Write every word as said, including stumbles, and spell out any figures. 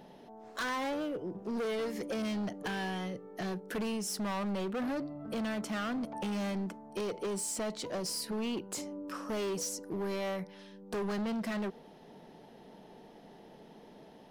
I live in a, a pretty small neighborhood in our town, and it is such a sweet place where the women kind of